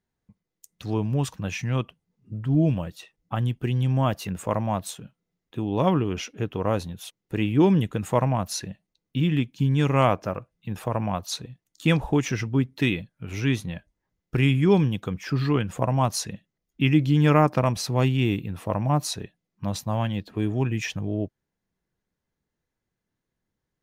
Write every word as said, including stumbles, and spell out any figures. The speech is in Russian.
твой мозг начнет думать, а не принимать информацию. Ты улавливаешь эту разницу? Приемник информации или генератор информации? Кем хочешь быть ты в жизни? Приемником чужой информации или генератором своей информации на основании твоего личного опыта?